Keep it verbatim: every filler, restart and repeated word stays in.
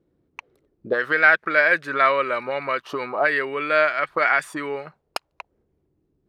Ɖevi la kple edzilawo le mɔ me tsom eye wolé eƒe asiwo.